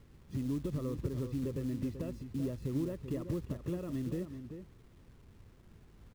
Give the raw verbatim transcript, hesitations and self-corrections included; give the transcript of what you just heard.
indultos a los presos independentistas y asegura que apuesta claramente